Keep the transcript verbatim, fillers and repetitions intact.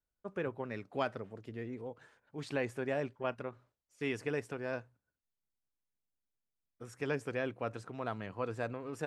pero con el cuatro porque yo digo, uy, la historia del cuatro. Sí, es que la historia, es que la historia del cuatro es como la mejor, o sea, no, o sea,